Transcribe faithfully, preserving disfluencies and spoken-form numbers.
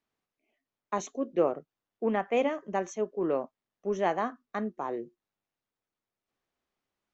Escut d'or, una pera del seu color, posada en pal.